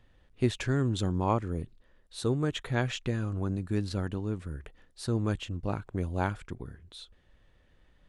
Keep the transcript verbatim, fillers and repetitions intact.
His terms are moderate, so much cash down when the goods are delivered, so much in blackmail afterwards.